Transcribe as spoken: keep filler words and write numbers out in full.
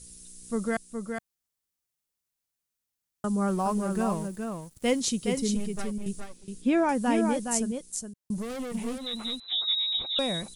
For gra- for gra- More long more ago. Long ago. Then she continued, then she continued Here are thy Here knits, are thy and knits and embroidered hankies. Where?